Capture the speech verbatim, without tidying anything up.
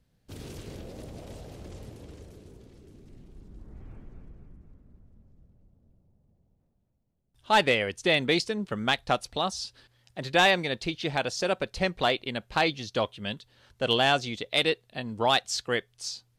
Hi there, it's Dan Beeston from Mac Tuts Plus, and today I'm going to teach you how to set up a template in a Pages document that allows you to edit and write scripts.